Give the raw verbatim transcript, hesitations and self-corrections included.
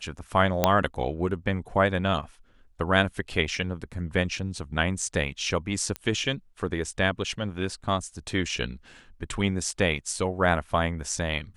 of the final article would have been quite enough. The ratification of the conventions of nine states shall be sufficient for the establishment of this Constitution between the states so ratifying the same.